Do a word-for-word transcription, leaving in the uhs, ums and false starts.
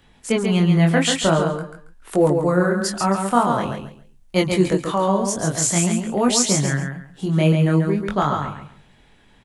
Simeon never spoke, for words are folly, and to the calls of saint or sinner he made no reply.